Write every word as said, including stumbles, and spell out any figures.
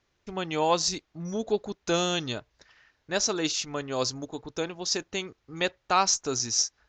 leishmaniose mucocutânea. Nessa leishmaniose mucocutânea você tem metástases